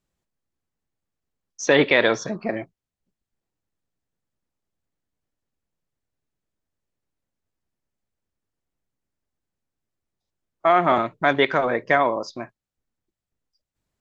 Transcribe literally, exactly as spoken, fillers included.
सही कह रहे हो, सही कह रहे हो। हाँ हाँ, मैं देखा हुआ है, क्या हुआ उसमें?